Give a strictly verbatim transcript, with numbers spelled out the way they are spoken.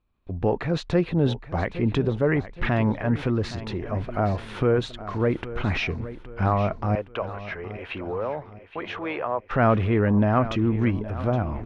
The book has taken us back into the very pang and felicity of our first great passion, our idolatry, if you will, which we are proud here and now to re-avow.